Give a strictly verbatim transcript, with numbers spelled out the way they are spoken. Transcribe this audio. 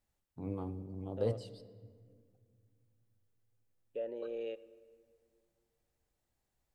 ما, ما اه بقتش. يعني